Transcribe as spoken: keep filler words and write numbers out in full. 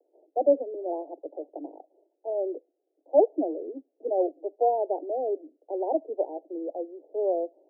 that doesn't mean that I have to push them out. And personally, you know, before I got married, a lot of people asked me, are you sure